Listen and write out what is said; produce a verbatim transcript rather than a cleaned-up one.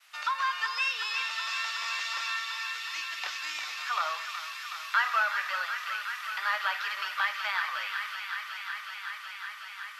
Hello, I'm Barbara Billingsley, and I'd like you to meet my family.